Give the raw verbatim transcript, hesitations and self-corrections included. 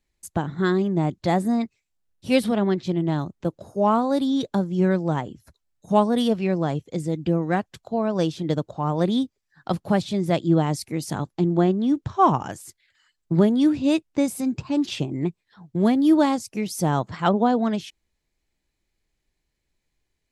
behind that doesn't. Here's what I want you to know. The quality of your life, quality of your life is a direct correlation to the quality of questions that you ask yourself. And when you pause, when you hit this intention, when you ask yourself, how do I want to